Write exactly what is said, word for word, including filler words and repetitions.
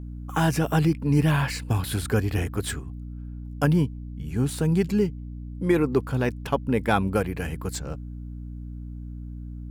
आज अलिक निराश महसुस गरिरहेको छु अनि यो सङ्गीतले मेरो दुःखलाई थप्ने काम गरिरहेको छ।